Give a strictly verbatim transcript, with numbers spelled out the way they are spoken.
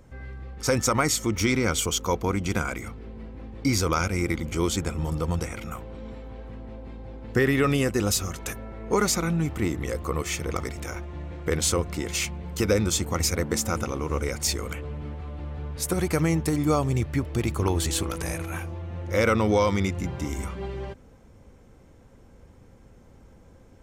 senza mai sfuggire al suo scopo originario: isolare i religiosi dal mondo moderno. Per ironia della sorte, ora saranno i primi a conoscere la verità, pensò Kirsch, chiedendosi quale sarebbe stata la loro reazione. Storicamente gli uomini più pericolosi sulla Terra erano uomini di Dio.